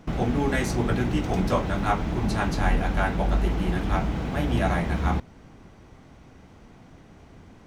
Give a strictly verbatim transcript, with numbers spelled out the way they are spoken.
ผมดูในสมุดบันทึกที่ผมจดนะครับคุณชาญชัยอาการปกติดีนะครับไม่มีอะไรนะครับ